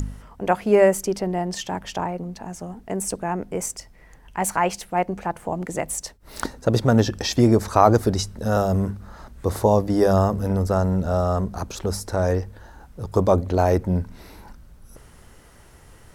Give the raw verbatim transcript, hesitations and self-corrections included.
Und auch hier ist die Tendenz stark steigend. Also Instagram ist als Reichweitenplattform gesetzt. Jetzt habe ich mal eine schwierige Frage für dich, ähm, bevor wir in unseren ähm, Abschlussteil rübergleiten.